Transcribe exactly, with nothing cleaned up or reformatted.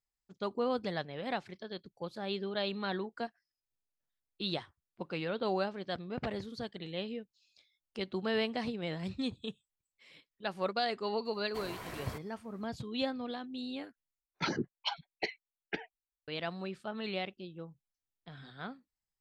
dos huevos de la nevera, frítate tus cosas ahí duras y malucas y ya, porque yo no te voy a fritar. A mí me parece un sacrilegio que tú me vengas y me dañes la forma de cómo comer huevito. Yo, esa es la forma suya, no la mía. Era muy familiar que yo. Ajá.